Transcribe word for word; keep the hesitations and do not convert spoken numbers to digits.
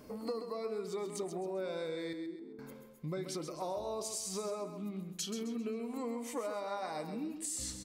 The Renaissance way makes it awesome to new friends.